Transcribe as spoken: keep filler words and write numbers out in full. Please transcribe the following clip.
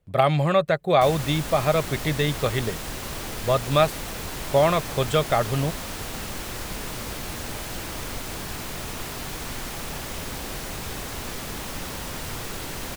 ବ୍ରାହ୍ମଣ ତାକୁ ଆଉ ଦି'ପାହାର ପିଟିଦେଇ କହିଲେ, ବଦମାସ୍, କ'ଣ ଖୋଜ କାଢ଼ୁନୁ ।